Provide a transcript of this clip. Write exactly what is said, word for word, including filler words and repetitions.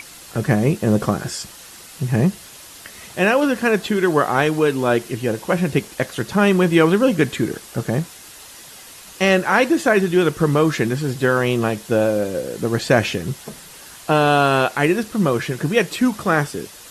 okay, in the class, okay? And I was the kind of tutor where I would, like, if you had a question, I'd take extra time with you. I was a really good tutor, okay? And I decided to do the promotion. This is during, like, the the recession. Uh, I did this promotion because we had two classes.